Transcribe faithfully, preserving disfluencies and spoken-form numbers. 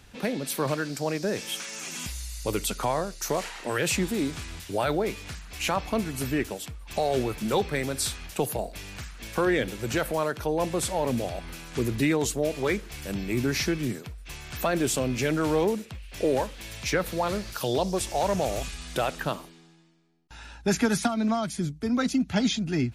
Payments for one hundred twenty days. Whether it's a car, truck, or S U V, why wait? Shop hundreds of vehicles, all with no payments till fall. Hurry into the Jeff Weiler Columbus Auto Mall, where the deals won't wait, and neither should you. Find us on Gender Road or Jeff Weiler Columbus Auto Mall dot com. Let's go to Simon Marks, who's been waiting patiently